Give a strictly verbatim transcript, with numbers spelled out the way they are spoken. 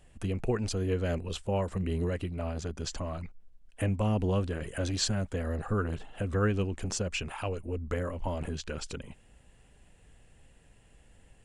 The importance of the event was far from being recognized at this time, and Bob Loveday, as he sat there and heard it, had very little conception how it would bear upon his destiny.